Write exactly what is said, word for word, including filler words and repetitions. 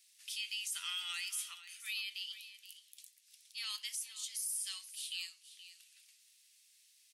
Kitty's eyes, how pretty. Yo, this is just so cute.